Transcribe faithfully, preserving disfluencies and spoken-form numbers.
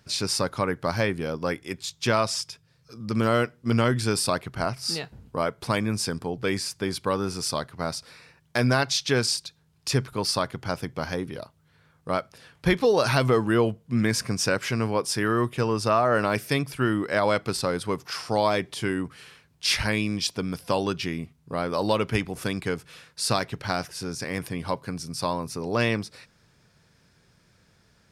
It's just psychotic behavior. Like, it's just the Min- Minogues are psychopaths, yeah. right? Plain and simple. These these brothers are psychopaths. And that's just typical psychopathic behavior, right? People have a real misconception of what serial killers are. And I think through our episodes, we've tried to change the mythology, right? A lot of people think of psychopaths as Anthony Hopkins in Silence of the Lambs.